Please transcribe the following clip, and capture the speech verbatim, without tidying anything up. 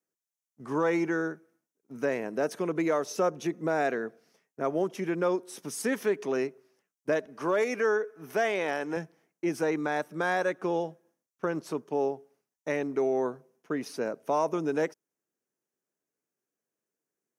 greater than. That's going to be our subject matter. And I want you to note specifically that greater than is a mathematical principle and or precept. Father, in the next